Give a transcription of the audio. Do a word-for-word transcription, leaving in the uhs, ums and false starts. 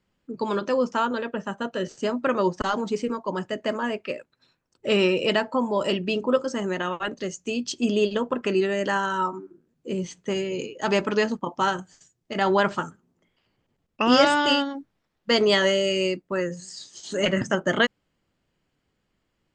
como no te gustaba, no le prestaste atención, pero me gustaba muchísimo como este tema de que eh, era como el vínculo que se generaba entre Stitch y Lilo, porque Lilo era, este, había perdido a sus papás, era huérfano. Y Stitch Ah, venía de, pues, era extraterrestre.